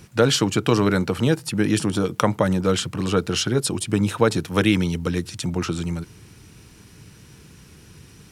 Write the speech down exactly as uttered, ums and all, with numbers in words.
Дальше у тебя тоже вариантов нет. Тебе, если у тебя компания дальше продолжает расширяться, у тебя не хватит времени, блядь, этим больше заниматься.